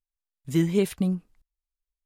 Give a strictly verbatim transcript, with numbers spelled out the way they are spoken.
Vedhæftning